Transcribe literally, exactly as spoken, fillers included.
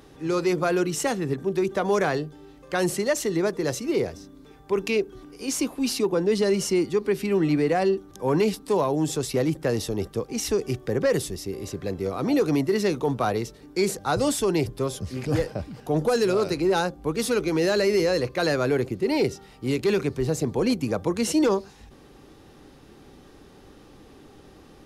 lo desvalorizás desde el punto de vista moral, cancelás el debate de las ideas. Porque ese juicio, cuando ella dice yo prefiero un liberal honesto a un socialista deshonesto, eso es perverso, ese, ese planteo. A mí lo que me interesa que compares es a dos honestos, y con cuál de los dos te quedás, porque eso es lo que me da la idea de la escala de valores que tenés y de qué es lo que expresás en política. Porque si no,